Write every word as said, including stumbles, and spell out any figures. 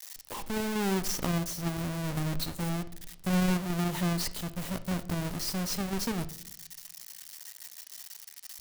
Cool Sansa around to them, and the lovely housekeeper had not been ever since he was in.